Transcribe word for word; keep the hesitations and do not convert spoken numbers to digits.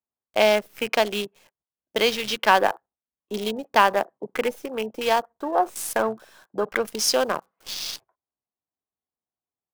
eh, fica ali prejudicada e limitada o crescimento e a atuação do profissional.